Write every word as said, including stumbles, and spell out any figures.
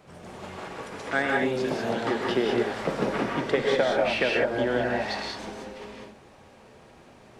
I ain't easy like your kid. You take a shot and shove it up your ass.